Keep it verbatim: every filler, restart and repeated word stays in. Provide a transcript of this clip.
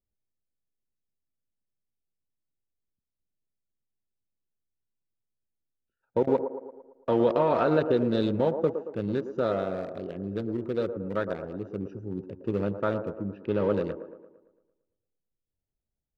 هو هو اه قال لك ان الموقف كان لسه، يعني زي ما بيقولوا كده في المراجعه، لسه بيشوفوا بيتاكدوا هل فعلا كان في مشكله ولا لا.